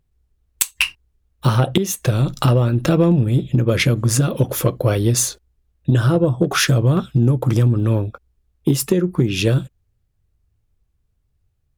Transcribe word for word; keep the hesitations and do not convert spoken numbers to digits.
Aha Easter abantu abamwe nibashaguza okufa kwa Yesu. Nihabaho okushaba n'okurya munonga. Easter erikwija